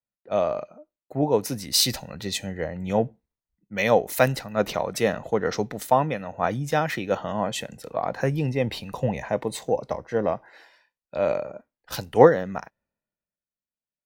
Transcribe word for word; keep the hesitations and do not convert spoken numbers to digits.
呃 Google 自己系统的这群人，你又没有翻墙的条件，或者说不方便的话，一加是一个很好的选择啊。它的硬件品控也还不错，导致了呃很多人买。